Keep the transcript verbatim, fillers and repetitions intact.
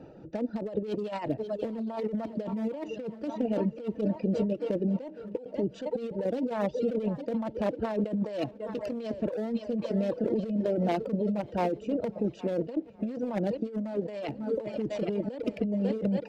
dan habar berýär. Ýa-da maglumatlaryna Şöpke şäheriniň seksen ikinji mektebinde okuwçy gyýdlara ýaşyl reňkde mata paýlandy. iki metr on sentimetr uzunlygynaky bu mata üçin okuwçylardan yüz manat ýygynaldy. Okuwçy gyýdlar iki ming ýigrimiki